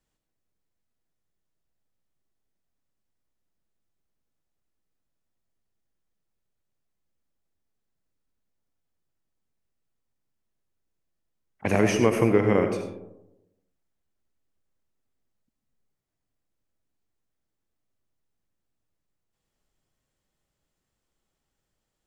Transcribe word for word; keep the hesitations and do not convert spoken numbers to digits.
Ah, da habe ich schon mal von gehört.